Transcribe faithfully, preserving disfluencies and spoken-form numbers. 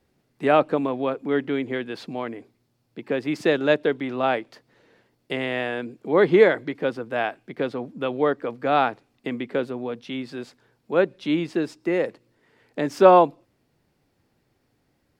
the outcome of what we're doing here this morning. Because he said, let there be light. And we're here because of that, because of the work of God and because of what Jesus, what Jesus did. And so